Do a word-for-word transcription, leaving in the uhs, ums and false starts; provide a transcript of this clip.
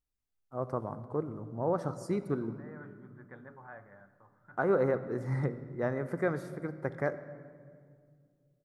اه طبعا كله، ما هو شخصيته ال... الأغنية مش بتكلفه حاجة يعني، صح؟ ايوه هي يعني الفكره مش فكره تك...